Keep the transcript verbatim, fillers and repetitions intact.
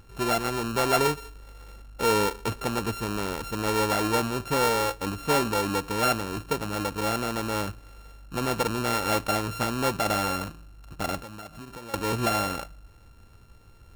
si ganan en dólares, eh, es como que se me, se me devaluó mucho el sueldo y lo que gano, ¿viste? Como lo que gano no me, no me termina alcanzando para, para combatir con lo que es la,